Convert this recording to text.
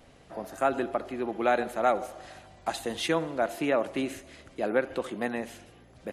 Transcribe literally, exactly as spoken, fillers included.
Concejal del Partido Popular en Zarauz, Ascensión García Ortiz y Alberto Jiménez